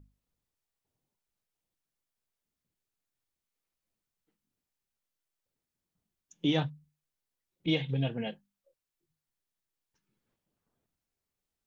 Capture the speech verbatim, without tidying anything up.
Iya. Iya, benar benar.